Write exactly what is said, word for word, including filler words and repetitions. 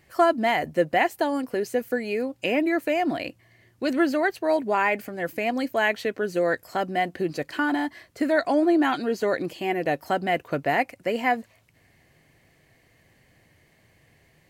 Club Med, the best all-inclusive for you and your family. With resorts worldwide, from their family flagship resort, Club Med Punta Cana, to their only mountain resort in Canada, Club Med Quebec, they have